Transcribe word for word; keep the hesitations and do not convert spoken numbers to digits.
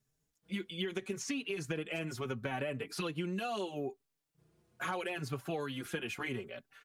you, you're the conceit is that it ends with a bad ending. So like you know how it ends before you finish reading it.